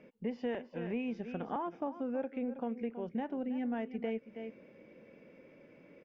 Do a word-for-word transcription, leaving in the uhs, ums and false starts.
Dizze wize fan ôfalferwurking komt lykwols net oerien mei it idee fan de klimaatsituasje.